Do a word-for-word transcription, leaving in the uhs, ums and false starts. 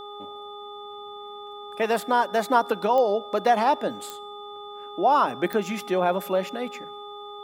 Okay, that's not, that's not the goal, but that happens. Why? Because you still have a flesh nature.